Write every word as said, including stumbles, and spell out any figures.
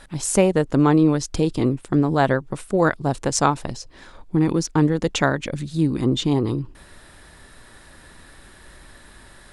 I say that the money was taken from the letter before it left this office, when it was under the charge of you and Channing.